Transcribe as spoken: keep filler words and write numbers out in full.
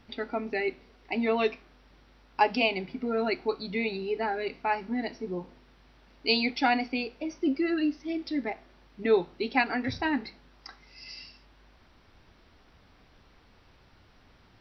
Winter comes out, and you're like, again, and people are like, what you doing? You ate that about five minutes ago. Then you're trying to say, it's the gooey centre bit. No, they can't understand.